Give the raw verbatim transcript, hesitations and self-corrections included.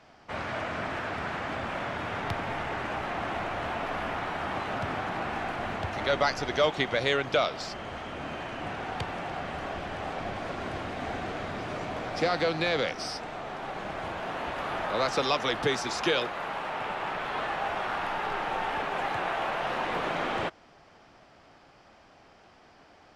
Can go back to the goalkeeper here and does. Thiago Neves. Well, that's a lovely piece of skill.